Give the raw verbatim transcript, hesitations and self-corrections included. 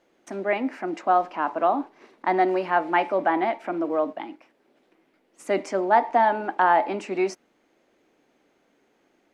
Brink from twelve Capital, and then we have Michael Bennett from the World Bank. So to let them uh, introduce